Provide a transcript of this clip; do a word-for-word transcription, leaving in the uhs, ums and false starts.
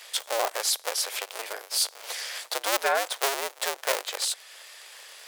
or a specific events. To do that, we need two pages.